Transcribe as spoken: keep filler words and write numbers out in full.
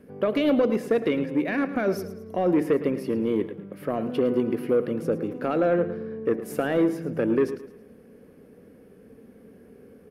Talking about the settings, the app has all the settings you need, from changing the floating circle color, its size, the list